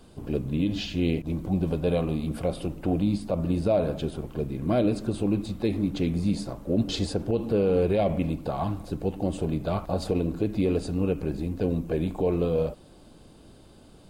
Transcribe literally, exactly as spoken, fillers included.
clădiri și, din punct de vedere al infrastructurii, stabilizarea acestor clădiri. Mai ales că soluții tehnice există acum și se pot reabilita, se pot consolida, astfel încât ele să nu reprezinte un pericol